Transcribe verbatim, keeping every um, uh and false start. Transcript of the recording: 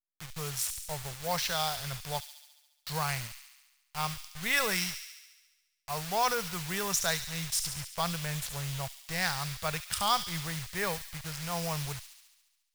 because of a washer and a block drain. Um, really, a lot of the real estate needs to be fundamentally knocked down, but it can't be rebuilt because no one would